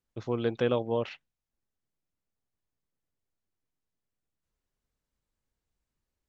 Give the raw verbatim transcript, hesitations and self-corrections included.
الفل، انت ايه الاخبار؟